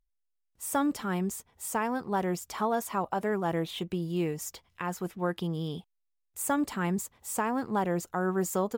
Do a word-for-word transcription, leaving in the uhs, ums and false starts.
Sometimes, silent letters tell us how other letters should be used, as with working E. Sometimes, silent letters are a result